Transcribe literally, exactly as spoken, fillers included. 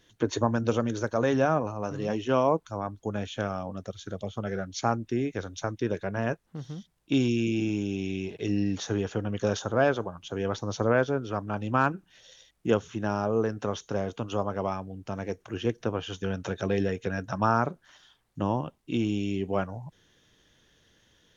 principalment dos amics de Calella, l'Adrià i jo, que vam conèixer una tercera persona que era en Santi, que és en Santi de Canet, uh-huh. i ell sabia fer una mica de cervesa, bueno, sabia bastant de cervesa, ens vam anar animant, i al final, entre els tres, doncs vam acabar muntant aquest projecte, per això es diu Entre Calella i Canet de Mar, no? I, bueno,